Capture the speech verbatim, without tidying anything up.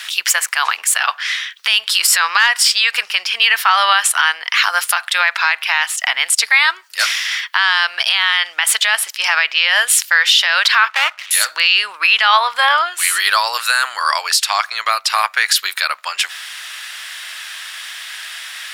keeps us going. So thank you so much. You can continue to follow us on How the Fuck Do I Podcast at Instagram. Yep. Um, and message us if you have ideas for show topics. Yep. We read all of those. We read all of them. We're always talking about topics. We've got a bunch of